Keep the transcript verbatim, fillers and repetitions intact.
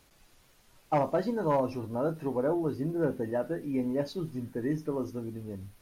A la pàgina de la jornada trobareu l'agenda detallada i enllaços d'interès de l'esdeveniment.